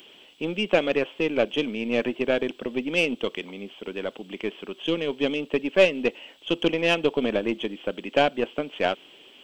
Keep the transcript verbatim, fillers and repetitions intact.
invita Maria Stella Gelmini a ritirare il provvedimento, che il Ministro della Pubblica Istruzione ovviamente difende, sottolineando come la legge di stabilità abbia stanziato